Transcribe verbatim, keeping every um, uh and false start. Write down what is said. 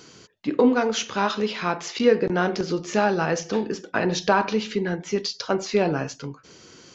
Die umgangssprachlich Hartz vier genannte Sozialleistung ist eine staatlich finanzierte Transferleistung.